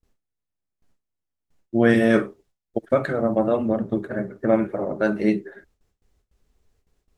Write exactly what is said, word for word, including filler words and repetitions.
و... وفاكر رمضان برضو كان بتبقى في رمضان إيه؟